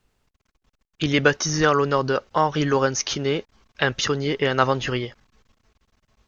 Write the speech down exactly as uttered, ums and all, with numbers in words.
Il est baptisé en l'honneur de Henry Lawrence Kinney, un pionnier et un aventurier.